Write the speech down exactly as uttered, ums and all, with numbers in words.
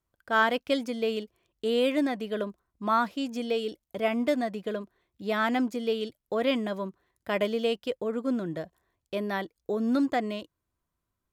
കാരയ്ക്കൽ ജില്ലയിൽ ഏഴ് നദികളും മാഹി ജില്ലയിൽ രണ്ട് നദികളും യാനം ജില്ലയിൽ ഒരെണ്ണവും കടലിലേക്ക് ഒഴുകുന്നുണ്ട്, എന്നാൽ ഒന്നും തന്നെ